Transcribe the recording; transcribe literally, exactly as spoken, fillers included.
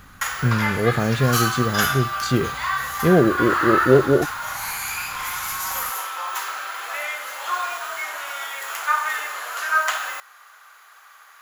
嗯，我反正现在就基本上就戒，因为我我我我我。